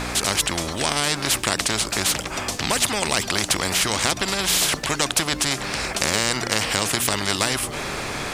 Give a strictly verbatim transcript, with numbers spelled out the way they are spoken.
as to why this practice is much more likely to ensure happiness, productivity, and a healthy family life